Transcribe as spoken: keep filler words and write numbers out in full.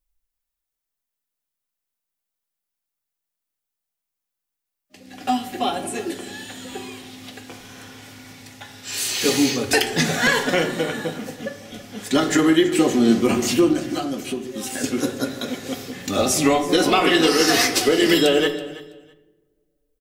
Ach, Wahnsinn. Der Hubert. Es lag schon mal nicht besoffen, du brauchst doch nicht lange besoffen sein. Das mache ich in der Welt, wenn ich mit der Elektro